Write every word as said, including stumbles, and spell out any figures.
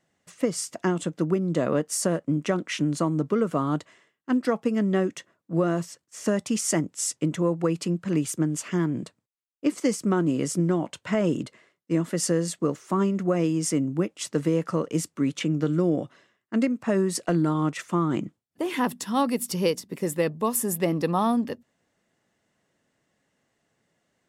fist out of the window at certain junctions on the boulevard and dropping a note worth thirty cents into a waiting policeman's hand. If this money is not paid, the officers will find ways in which the vehicle is breaching the law and impose a large fine. They have targets to hit because their bosses then demand that